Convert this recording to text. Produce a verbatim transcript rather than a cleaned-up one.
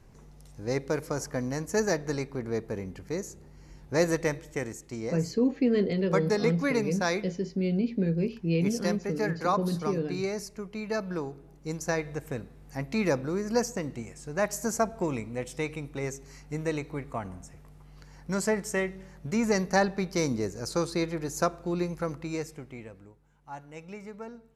Vapor first condenses at the liquid vapor interface, where the temperature is T S. Bei so vielen Änderungen but the liquid inside, es ist mir nicht möglich, jeden its temperature drops from T S to T W inside the film, and T W is less than T S. So, that is the subcooling that is taking place in the liquid condensate. Nusselt said these enthalpy changes associated with subcooling from T S to T W are negligible